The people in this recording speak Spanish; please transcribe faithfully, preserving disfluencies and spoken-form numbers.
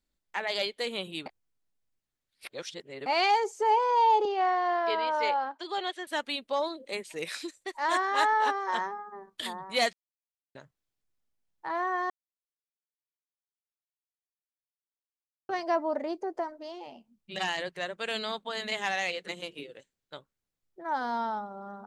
a la galleta de jengibre. ¿En serio? Que dice, ¿tú conoces a Ping Pong? Ese. Ah, ya. Ah. Venga, burrito también. Claro, claro, pero no pueden dejar la galleta de jengibre. No. No.